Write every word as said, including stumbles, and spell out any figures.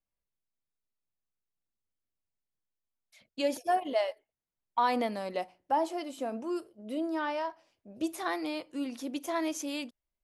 Ya şöyle, aynen öyle. Ben şöyle düşünüyorum. Bu dünyaya bir tane ülke, bir tane şehir